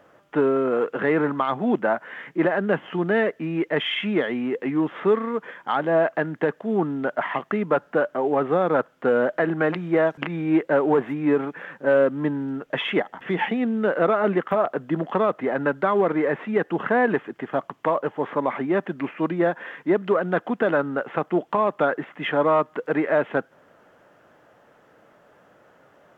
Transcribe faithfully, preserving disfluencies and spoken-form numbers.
غير المعهودة إلى أن الثنائي الشيعي يصر على أن تكون حقيبة وزارة المالية لوزير من الشيعة، في حين رأى اللقاء الديمقراطي أن الدعوة الرئاسية تخالف اتفاق الطائف والصلاحيات الدستورية. يبدو أن كتلا ستقاطع استشارات رئاسة